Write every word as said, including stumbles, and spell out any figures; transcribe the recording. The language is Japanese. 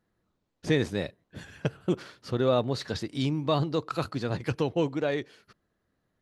せんえんですね。それはもしかしてインバウンド価格じゃないかと思うぐらい